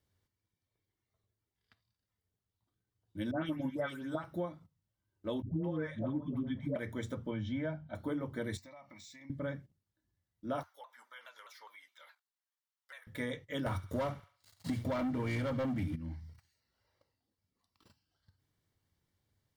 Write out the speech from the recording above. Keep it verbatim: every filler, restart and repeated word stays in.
Nell'anno mondiale dell'acqua, l'autore ha voluto dedicare questa poesia a quello che resterà per sempre l'acqua più bella della sua vita, perché è l'acqua di quando era bambino.